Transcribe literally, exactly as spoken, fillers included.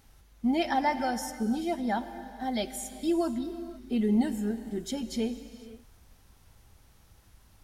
Né à Lagos au Nigeria, Alex Iwobi est le neveu de Jay Jay.